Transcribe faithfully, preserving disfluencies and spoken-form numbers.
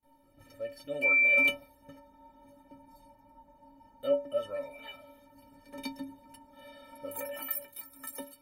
I think it's gonna work now. Nope, I was wrong. Okay.